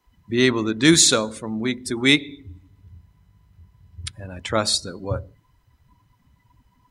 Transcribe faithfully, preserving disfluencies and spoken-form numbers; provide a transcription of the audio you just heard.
be able to do so from week to week. And I trust that what